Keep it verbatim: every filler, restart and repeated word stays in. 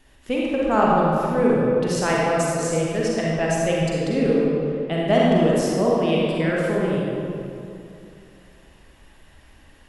Think the problem through, decide what's the safest and best thing to do, and then do it slowly and carefully.